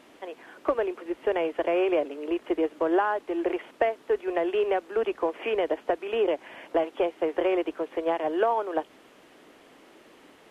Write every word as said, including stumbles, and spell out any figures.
come l'imposizione a Israele e alle milizie di Hezbollah del rispetto di una linea blu di confine da stabilire, la richiesta a Israele di consegnare all'ONU la